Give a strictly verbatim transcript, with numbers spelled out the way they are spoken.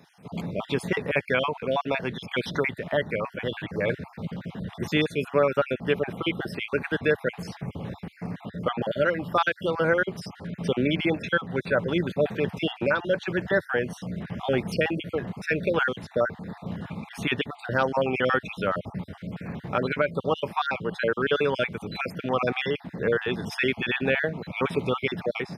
I just hit echo, it automatically just goes straight to echo if I hit it again. You see this is where I was on a different frequency. Look at the difference. From one hundred five kilohertz to medium chirp, which I believe is one fifteen. Not much of a difference, only ten different ten kilohertz, but you see a difference in how long the arches are. I'm going to go back to one oh five, which I really like. It's a custom one I made. There it is, it saved it in there. Notice it delegated twice.